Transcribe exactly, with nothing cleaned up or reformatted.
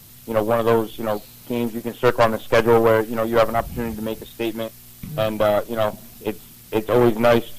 you know, one of those, you know, games you can circle on the schedule where, you know, you have an opportunity to make a statement. And, uh, you know, it's it's always nice